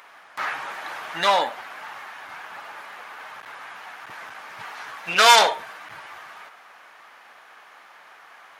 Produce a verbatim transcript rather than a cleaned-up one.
No. No.